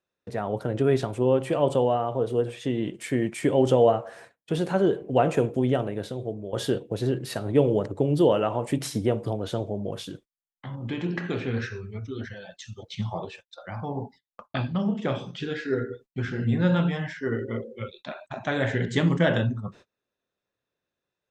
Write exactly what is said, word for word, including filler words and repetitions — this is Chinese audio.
这样，我可能就会想说去澳洲啊，或者说去去去欧洲啊，就是它是完全不一样的一个生活模式。我是想用我的工作，然后去体验不同的生活模式。嗯，对，这个这个确实是，我觉得这个是这个挺好的选择。然后，哎，那我比较好奇的是，就是您在那边是呃呃大大大概是柬埔寨的那个